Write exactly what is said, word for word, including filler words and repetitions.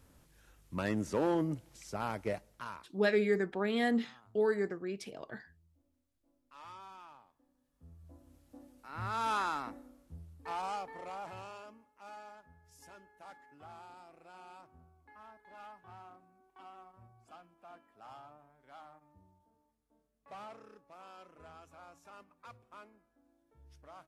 Mein Sohn, sage A. Whether you're the brand or you're the retailer. Ah. Ah. Abraham a Santa Clara. Abraham a Santa Clara. Barbara saß am Abhang, sprach